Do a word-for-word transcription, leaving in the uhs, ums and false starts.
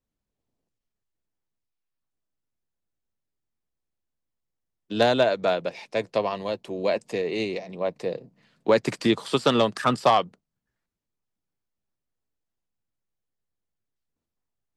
لا لا، ب- بحتاج طبعا وقت، ووقت ايه يعني، وقت وقت كتير، خصوصا لو امتحان صعب.